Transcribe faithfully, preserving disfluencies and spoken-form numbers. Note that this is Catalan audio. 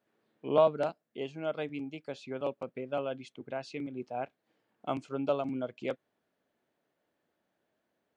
L'obra és una reivindicació del paper de l'aristocràcia militar enfront de la monarquia.